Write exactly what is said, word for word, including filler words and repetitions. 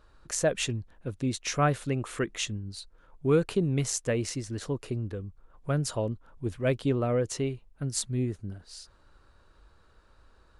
exception of these trifling frictions, work in Miss Stacy's little kingdom went on with regularity and smoothness.